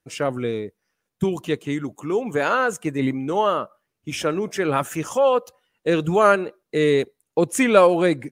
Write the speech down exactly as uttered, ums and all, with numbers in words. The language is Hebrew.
שב לטורקיה כאילו כלום, ואז כדי למנוע הישנות של הפיכות, ארדואן אה, הוציא להורג